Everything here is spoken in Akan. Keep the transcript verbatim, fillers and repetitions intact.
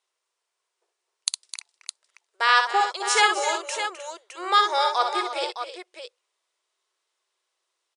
Baako nkyɛmu du mma ho ɔpepe.